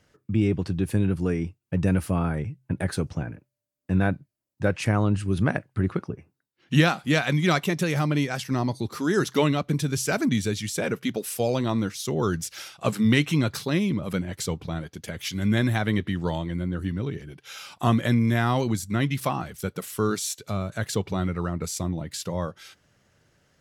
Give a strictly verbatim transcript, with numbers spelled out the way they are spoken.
be able to definitively identify an exoplanet. And that that challenge was met pretty quickly. Yeah, yeah. And, you know, I can't tell you how many astronomical careers going up into the seventies, as you said, of people falling on their swords, of making a claim of an exoplanet detection and then having it be wrong, and then they're humiliated. Um, and now it was ninety-five that the first uh, exoplanet around a sun-like star